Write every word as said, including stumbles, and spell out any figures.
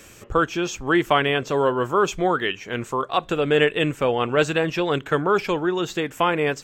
Purchase, refinance, or a reverse mortgage, and for up-to-the-minute info on residential and commercial real estate finance,